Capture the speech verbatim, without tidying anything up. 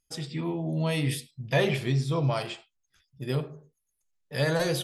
assistiu umas dez vezes ou mais, entendeu? Ela é